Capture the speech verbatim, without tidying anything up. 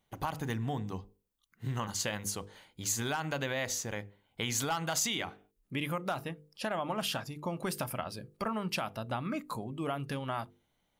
La parte del mondo? Non ha senso. Islanda deve essere, e Islanda sia! Vi ricordate? Ci eravamo lasciati con questa frase, pronunciata da McCall durante una